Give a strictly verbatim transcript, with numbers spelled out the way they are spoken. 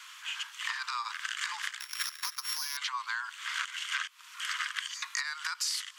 and uh, it'll put the flange on there, and that's